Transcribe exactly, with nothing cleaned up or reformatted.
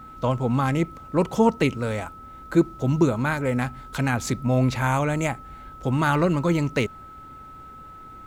ตอนผมมานี่รถโคตรติดเลยอ่ะคือผมเบื่อมากเลยนะขนาดสิบโมงเช้าแล้วเนี่ยผมมารถมันก็ยังติด